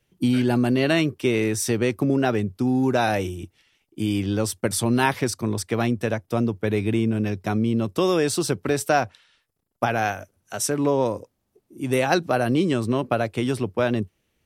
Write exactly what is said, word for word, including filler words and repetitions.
y la manera en que se ve como una aventura y, y los personajes con los que va interactuando Peregrino en el camino, todo eso se presta para hacerlo ideal para niños, ¿no? Para que ellos lo puedan entender.